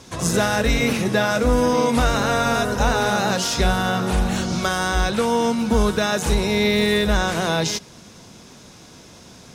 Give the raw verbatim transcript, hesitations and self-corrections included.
زریح در اومد اشکم، معلوم بود از این اشک